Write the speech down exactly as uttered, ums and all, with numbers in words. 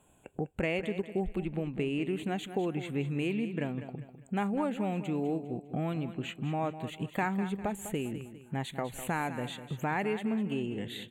O prédio do Corpo de Bombeiros nas cores vermelho e branco. Na rua João Diogo, ônibus, motos e carros de passeio. Nas calçadas, várias mangueiras.